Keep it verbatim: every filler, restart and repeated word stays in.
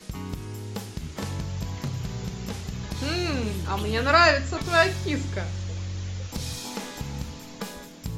Ммм, а мне нравится твоя киска.